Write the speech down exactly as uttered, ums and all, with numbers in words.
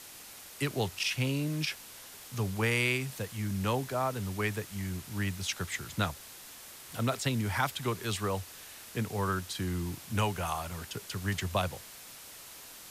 It will change the way that you know God and the way that you read the scriptures. Now, I'm not saying you have to go to Israel in order to know God or to, to read your Bible.